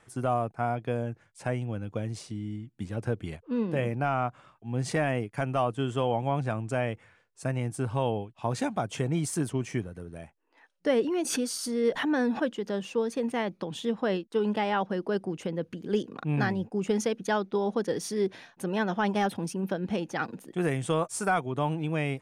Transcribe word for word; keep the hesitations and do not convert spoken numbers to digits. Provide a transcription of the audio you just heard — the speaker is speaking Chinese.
知道他跟蔡英文的关系比较特别。嗯，对。那我们现在也看到，就是说王光祥在三年之后，好像把权力释出去了，对不对？对，因为其实他们会觉得说现在董事会就应该要回归股权的比例嘛、嗯、那你股权谁比较多或者是怎么样的话应该要重新分配这样子，就等于说四大股东因为